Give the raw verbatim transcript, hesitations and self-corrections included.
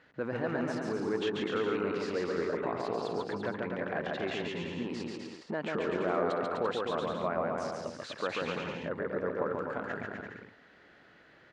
The vehemence with which the early anti-slavery apostles were conducting their agitation in the East naturally aroused a corresponding violence of expression in every other part of the country.